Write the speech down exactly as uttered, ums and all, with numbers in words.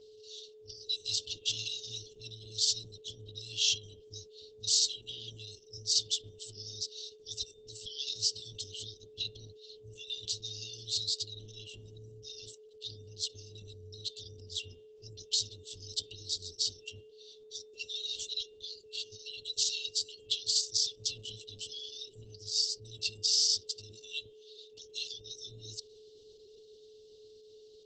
This picture, you know, you're seeing the combination of the, the tsunami and subsequent fires. I think the fires down to the fact that people running to their houses to get away from them, and they have candles burning, and those candles will end up setting fire to places, et cetera. But, you know, if you look back, you can see it's not just the seventeen fifty-five nor the nineteen sixty-nine, but the other thing is